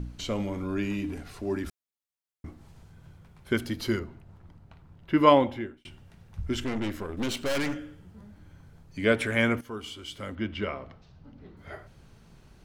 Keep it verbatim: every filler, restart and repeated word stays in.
Someone read forty, fifty-two. Two volunteers. Who's going to be first? Miss Betty? You got your hand up first this time. Good job.